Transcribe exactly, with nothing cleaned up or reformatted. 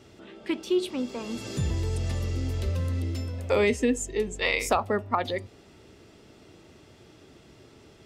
could teach me things. Oasis is a software project